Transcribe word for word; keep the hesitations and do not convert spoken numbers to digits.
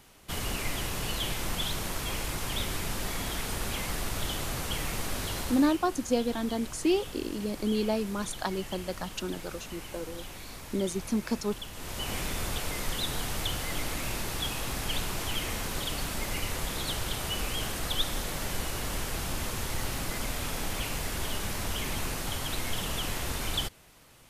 ምናልባት እግዚአብሔር አንዳንድ ጊዜ እኔ ላይ ማስጣል የፈለጋቸው ነገሮች ነበሩ እነዚህ ትምክህቶች